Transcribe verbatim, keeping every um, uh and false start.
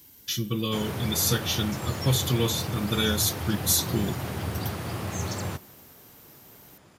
Below in the section Apostolos Andreas Greek School.